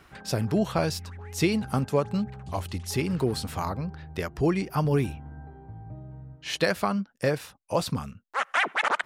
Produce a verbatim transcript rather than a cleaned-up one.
Sein Buch heißt Zehn Antworten auf die zehn großen Fragen der Polyamorie. Stefan F. Osman